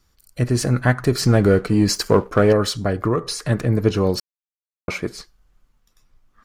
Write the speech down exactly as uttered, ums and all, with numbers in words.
It is an active synagogue used for prayers by groups and individuals in Auschwitz.